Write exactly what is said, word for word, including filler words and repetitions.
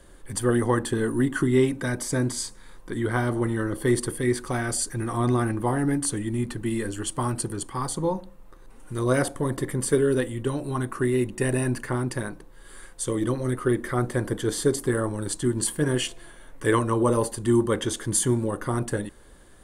It's very hard to recreate that sense that you have when you're in a face-to-face class in an online environment, so you need to be as responsive as possible. And the last point to consider, that you don't want to create dead-end content. So you don't want to create content that just sits there, and when a student's finished, they don't know what else to do but just consume more content.